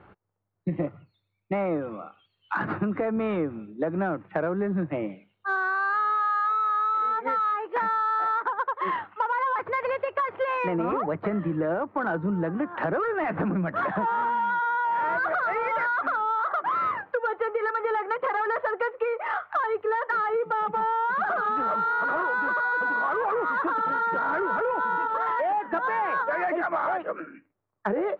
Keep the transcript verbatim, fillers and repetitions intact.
नाही, अजून काय मी लग्न ठरवलेलं नाही. नाही नाही, वचन दिलं पण अजून लग्न ठरवलं नाही असं मी म्हटलं. तू वचन दिलं म्हणजे लग्न ठरवल्यासारखंच की. ऐकलं आई बाबा. अरे